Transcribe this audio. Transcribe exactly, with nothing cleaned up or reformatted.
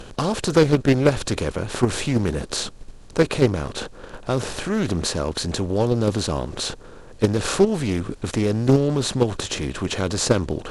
After they had been left together for a few minutes, they came out and threw themselves into one another's arms, in the full view of the enormous multitude which had assembled.